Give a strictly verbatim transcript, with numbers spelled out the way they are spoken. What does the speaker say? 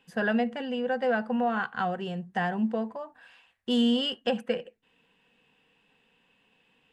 Solamente el libro te va como a, a orientar un poco y este,